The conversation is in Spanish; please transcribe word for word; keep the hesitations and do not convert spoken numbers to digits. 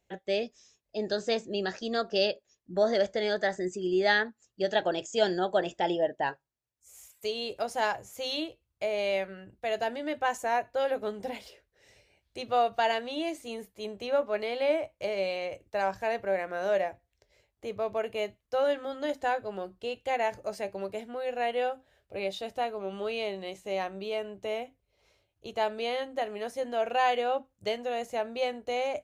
Entonces me imagino que vos debés tener otra sensibilidad y otra conexión, ¿no? Con esta libertad. Sí, o sea, sí, eh, pero también me pasa todo lo contrario. Tipo, para mí es instintivo ponerle eh, trabajar de programadora. Tipo, porque todo el mundo estaba como, ¿qué carajo? O sea, como que es muy raro, porque yo estaba como muy en ese ambiente. Y también terminó siendo raro dentro de ese ambiente